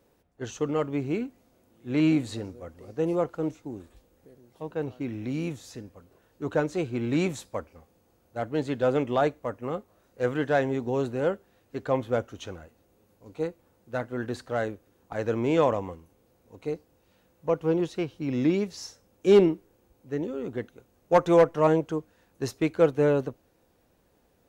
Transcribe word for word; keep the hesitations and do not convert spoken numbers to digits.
It should not be he lives in Patna. Then you are confused. How can he lives in Patna? You can say he leaves Patna. That means he does not like Patna. Every time he goes there, he comes back to Chennai. Okay? That will describe either me or Aman. Okay? But when you say he lives in, then you, you get what you are trying to, the speaker there, the